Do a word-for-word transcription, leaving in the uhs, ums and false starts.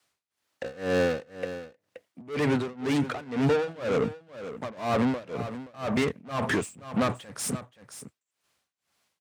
Ee, böyle bir durumda ilk annemi babamı ararım. Abi, abimi ararım. Abi ne yapıyorsun? Ne yapacaksın? Ne yapacaksın?